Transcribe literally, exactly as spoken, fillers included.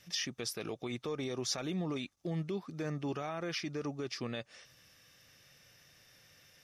și peste locuitorii Ierusalimului un duh de îndurare și de rugăciune.